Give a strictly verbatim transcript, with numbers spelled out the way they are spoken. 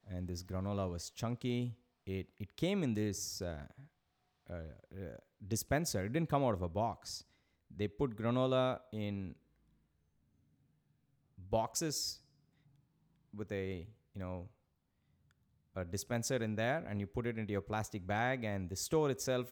and this granola was chunky. It it came in this uh, uh, uh, dispenser. It didn't come out of a box. They put granola in boxes with a you know a dispenser in there, and you put it into your plastic bag, and the store itself